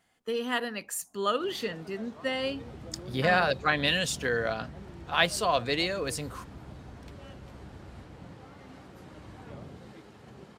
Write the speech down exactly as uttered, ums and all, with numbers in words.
They had an explosion, didn't they? Yeah, the prime minister, uh, I saw a video, it was incredible.